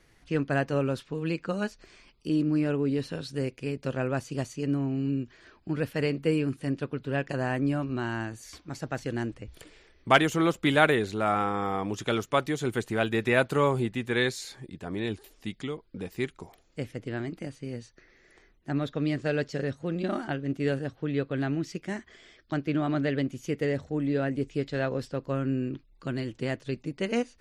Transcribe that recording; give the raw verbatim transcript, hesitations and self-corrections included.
para todos los públicos y muy orgullosos de que Torralba siga siendo un, un referente y un centro cultural cada año más, más apasionante. Varios son los pilares, la música en los patios, el festival de teatro y títeres y también el ciclo de circo. Efectivamente, así es. Damos comienzo el ocho de junio al veintidós de julio con la música, continuamos del veintisiete de julio al dieciocho de agosto con, con el teatro y títeres